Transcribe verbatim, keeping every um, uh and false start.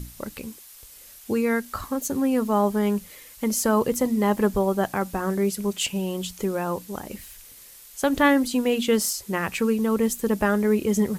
working. We are constantly evolving, and so it's inevitable that our boundaries will change throughout life. Sometimes you may just naturally notice that a boundary isn't